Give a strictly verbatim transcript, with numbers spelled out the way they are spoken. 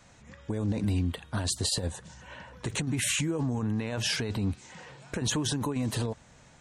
well nicknamed as the Sieve. There can be few or more nerve-shredding principles in going into the